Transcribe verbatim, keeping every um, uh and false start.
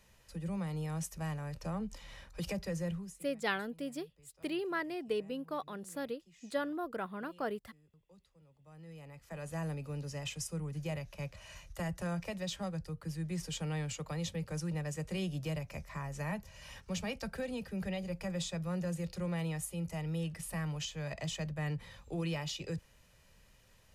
hogy Románia azt vállalta, hogy kétezer-húsz से जानती जे स्त्री माने देवींको अंशरे जन्म ग्रहण करिथा otthonokban nőjenek fel az állami gondozásra szorult gyerekek. Tehát a kedves hallgatók közül biztosan nagyon sokan ismerik az úgynevezett régi gyerekek házát. Most már itt a környékünkön egyre kevesebb van, de azért Románia szinten még számos esetben óriási öt